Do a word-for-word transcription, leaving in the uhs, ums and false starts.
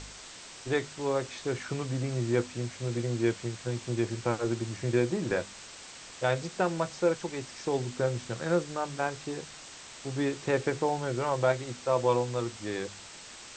direkt olarak işte şunu birinci yapayım, şunu birinci yapayım, şunu ikinci yapayım tarzı bir düşünce değil de yani cidden maçlara çok etkisi olduklarını düşünüyorum. En azından belki bu bir T F F olmayabilir ama belki iddia baronları diye